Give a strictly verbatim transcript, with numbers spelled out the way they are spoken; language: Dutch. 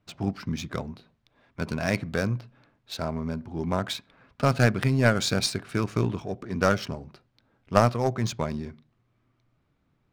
als beroepsmuzikant. Met een eigen band, samen met broer Max, trad hij begin jaren zestig veelvuldig op in Duitsland, later ook in Spanje.